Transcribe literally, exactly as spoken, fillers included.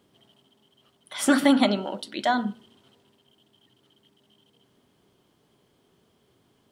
There's nothing any more to be done.